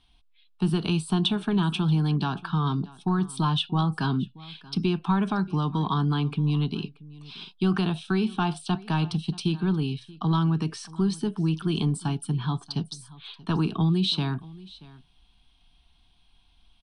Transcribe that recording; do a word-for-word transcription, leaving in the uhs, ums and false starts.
Visit a center for natural healing dot com forward slash welcome to be a part of our global online community. You'll get a free five-step guide to fatigue relief, along with exclusive weekly insights and health tips that we only share.